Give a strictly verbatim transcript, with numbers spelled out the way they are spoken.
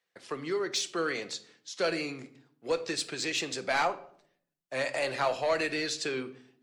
From your experience studying what this position's about and how hard it is to